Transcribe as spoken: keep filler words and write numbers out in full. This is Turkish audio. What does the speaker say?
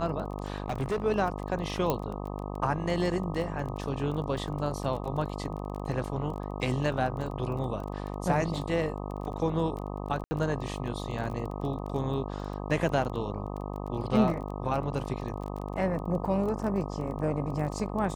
var. Ha bir de böyle artık hani şey oldu. Annelerin de hani çocuğunu başından savmak için telefonu eline verme durumu var. Bence. Sence bu konu hakkında ne düşünüyorsun yani? Bu konu ne kadar doğru? Burada Şimdi var mıdır fikrin? evet, bu konuda tabii ki böyle bir gerçek var.